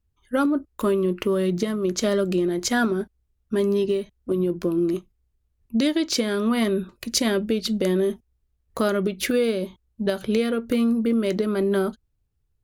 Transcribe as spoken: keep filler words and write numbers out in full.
romo konyo twoyo jami calo gin acama ma nyige onyo bongi. Diki ceng angwen ki ceng abic bene kono bicwer dok lyero piny bimede manok.